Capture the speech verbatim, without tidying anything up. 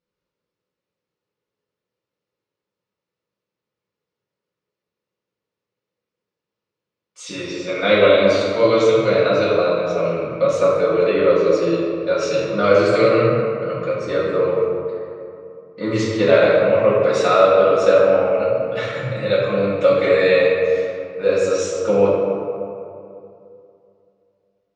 Sí, sí, sí, no, igual en esos juegos te pueden hacer daño, son bastante peligrosos y, y así. Una vez estuve en un, en un concierto y ni siquiera era como rock pesado, pero se armó un, era como un toque de, de esos como